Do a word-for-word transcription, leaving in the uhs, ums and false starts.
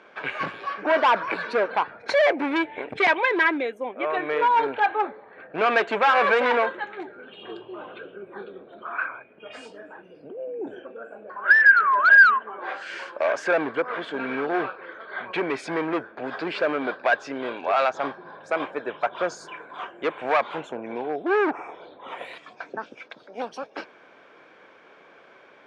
God a pas. Tu es bruit. Tu es moi ma maison. Non, mais, non, c'est bon. Non, mais tu vas revenir, non? Oh, cela me veut pour ce numéro. Dieu merci, même le boudriche, ça même parti même. Voilà, ça me, ça me fait des vacances. Il va pouvoir prendre son numéro. Ouh.